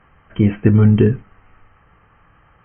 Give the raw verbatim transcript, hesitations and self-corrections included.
Geestemünde.